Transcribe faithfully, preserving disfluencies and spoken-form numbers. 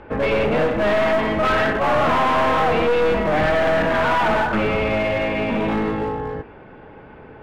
Be his name and for all eternity.